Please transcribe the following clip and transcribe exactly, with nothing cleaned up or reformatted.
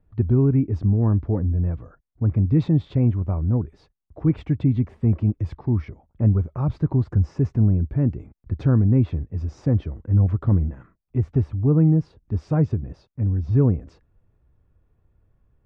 Stability is more important than ever. When conditions change without notice, quick strategic thinking is crucial, and with obstacles consistently impending, determination is essential in overcoming them. It's this willingness, decisiveness, and resilience